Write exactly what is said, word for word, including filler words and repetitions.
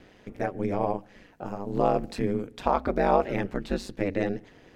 that we all uh, love to talk about and participate in.